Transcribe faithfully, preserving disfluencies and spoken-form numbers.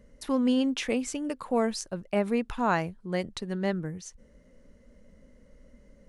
This will mean tracing the course of every pi lent to the members.